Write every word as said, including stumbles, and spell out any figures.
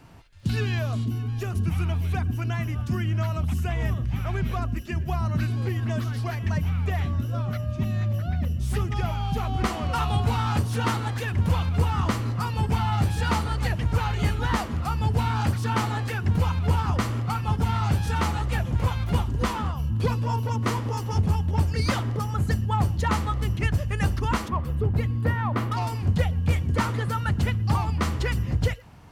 Yeah, youngsters in effect for ninety-three, you know what I'm saying? And we about to get wild on this beat and track like that. So yo, drop it on. I'm a wild child, I get buck wild. I'm a wild child, I get rowdy and loud. I'm a wild child, I get buck wild. I'm a wild child, I get buck buck wild. Pump, pump, pump, pump, pump, pump, pump, pump me up. I'm a sick wild child, I'm the kid in the car. So get down, um, get, get down, cause I'm a kick, um, kick, kick.